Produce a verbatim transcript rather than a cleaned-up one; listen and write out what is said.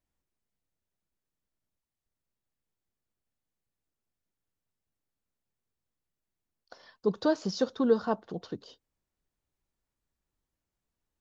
Donc toi, c'est surtout le rap ton truc.